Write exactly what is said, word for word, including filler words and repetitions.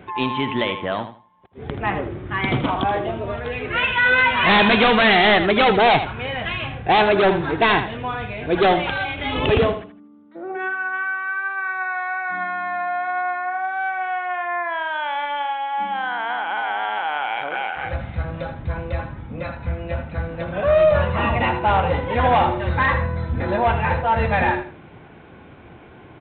inches later à mấy vô mà mấy vô mà à mấy dùng người ta mấy dùng mấy dùng cái đạp to này, nhớ không? Cái lấy hoàn đạp to đi mày nè.